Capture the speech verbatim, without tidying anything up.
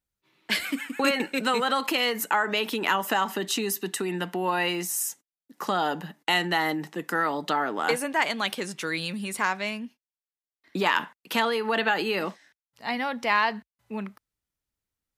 when the little kids are making Alfalfa choose between the boys' club and then the girl, Darla. Isn't that in, like, his dream he's having? Yeah. Kelly, what about you? I know Dad would